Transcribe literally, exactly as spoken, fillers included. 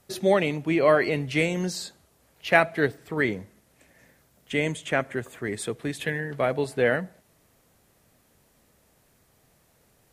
This morning we are in James chapter three. James chapter three. So please turn your Bibles there.